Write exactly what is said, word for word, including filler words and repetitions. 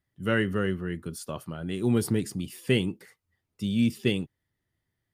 Very, very, very good stuff, man. It almost makes me think, do you think